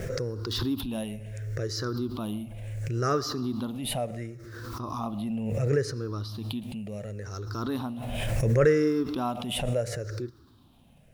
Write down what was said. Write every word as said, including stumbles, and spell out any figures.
ਤੋਂ ਤਸ਼ਰੀਫ ਲਿਆਏ ਭਾਈ ਸਾਹਿਬ ਜੀ ਭਾਈ ਲਾਭ ਸਿੰਘ ਜੀ ਦਰਦੀ ਸਾਹਿਬ ਜੀ ਆਪ ਜੀ ਨੂੰ ਅਗਲੇ ਸਮੇਂ ਵਾਸਤੇ ਕੀਰਤਨ ਦੁਆਰਾ ਨਿਹਾਲ ਕਰ ਰਹੇ ਹਨ। ਬੜੇ ਪਿਆਰ ਅਤੇ ਸ਼ਰਧਾ ਸਹਿਤ ਕੀਰਤਨ